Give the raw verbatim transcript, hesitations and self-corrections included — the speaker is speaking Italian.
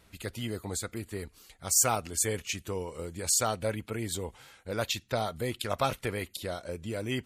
Significative, come sapete, Assad, l'esercito eh, di Assad ha ripreso eh, la città vecchia, la parte vecchia eh, di Aleppo.